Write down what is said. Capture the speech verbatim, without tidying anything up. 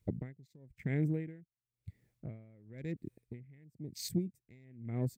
a Microsoft Translator, uh, Reddit enhancement suite, and mouse